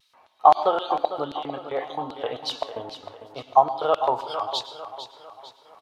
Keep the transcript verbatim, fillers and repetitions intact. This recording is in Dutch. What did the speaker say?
Andere behandelingen der andere inspanningen in andere overgangsstaten.